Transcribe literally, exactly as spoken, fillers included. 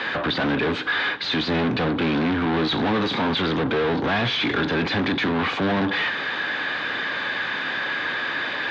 Representative Suzanne Delbene, who was one of the sponsors of a bill last year that attempted to reform